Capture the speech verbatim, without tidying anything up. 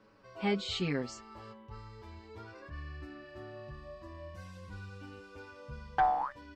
Hedge shears.